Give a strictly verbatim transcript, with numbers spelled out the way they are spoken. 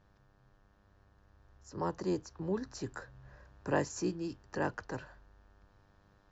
смотреть мультик про синий трактор